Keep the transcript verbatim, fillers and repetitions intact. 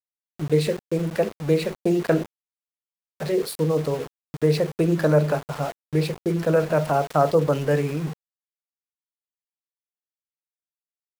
बेशक pink colour बेशक pink colour अरे सुनो तो, बेशक पिंक कलर का था बेशक पिंक कलर का था था तो बंदर ही।